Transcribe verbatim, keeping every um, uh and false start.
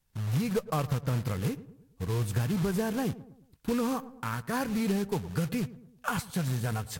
Gig अर्थतन्त्रले रोजगारी बजारलाई पुनः आकार दिइरहेको गति आश्चर्यजनक छ।